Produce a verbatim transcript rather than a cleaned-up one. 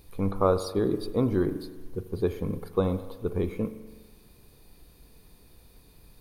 can cause serious injuries, the physician explained to the patient.